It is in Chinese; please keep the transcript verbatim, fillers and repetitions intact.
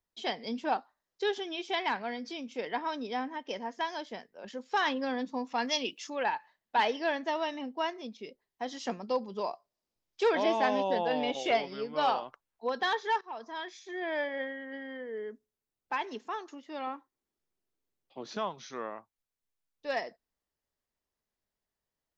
选进去了，就是你选两个人进去，然后你让他给他三个选择，是放一个人从房间里出来，把一个人在外面关进去，还是什么都不做，就是这三个选择里面选一个。哦、我, 我当时好像是把你放出去了，好像是，对。